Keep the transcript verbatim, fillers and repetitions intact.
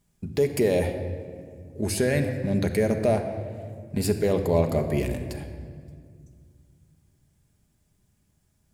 tekee usein, monta kertaa, niin se pelko alkaa pienentyä.